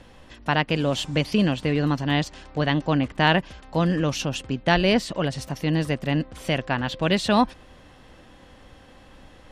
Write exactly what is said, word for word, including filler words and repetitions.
para que los vecinos de Oyo de Manzanares puedan conectar con los hospitales o las estaciones de tren cercanas. Por eso,